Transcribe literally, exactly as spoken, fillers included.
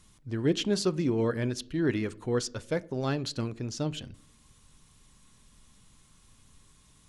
The richness of the ore and its purity, of course, affect the limestone consumption.